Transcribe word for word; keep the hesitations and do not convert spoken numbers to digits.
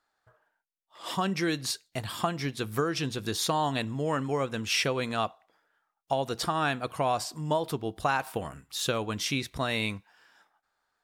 hundreds and hundreds of versions of this song and more and more of them showing up all the time across multiple platforms. So when she's playing